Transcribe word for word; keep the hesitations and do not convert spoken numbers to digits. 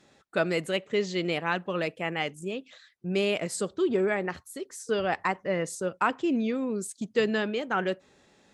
comme directrice générale pour le Canadien. Mais euh, surtout, il y a eu un article sur, euh, sur Hockey News qui te nommait dans le